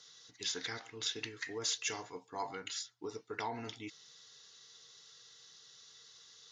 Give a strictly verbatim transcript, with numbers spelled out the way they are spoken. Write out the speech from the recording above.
is the capital city of West Java Province, with a predominantly